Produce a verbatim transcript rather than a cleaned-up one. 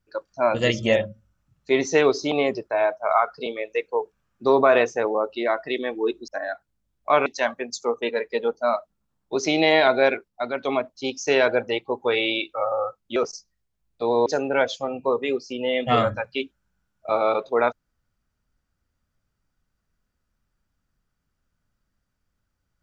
Cup था उधर गया जिसमें है। फिर से उसी ने जिताया था आखिरी में। देखो, दो बार ऐसे हुआ कि आखिरी में वही जिताया। और चैंपियंस ट्रॉफी करके जो था, उसी ने, अगर अगर तुम ठीक से अगर देखो कोई अ, यूस, तो चंद्र अश्विन को भी उसी ने बोला हाँ था कि अ, थोड़ा